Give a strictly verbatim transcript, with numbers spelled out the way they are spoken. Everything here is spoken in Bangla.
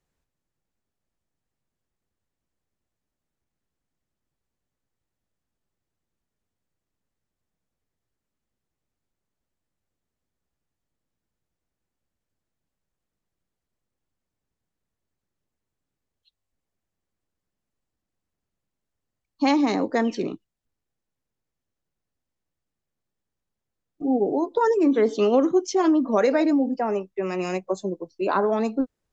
হ্যাঁ হ্যাঁ, ওকে আমি চিনি। ও, ও তো অনেক ইন্টারেস্টিং। ওর হচ্ছে আমি ঘরে বাইরে মুভিটা অনেক মানে অনেক পছন্দ করছি। আরো অনেকগুলো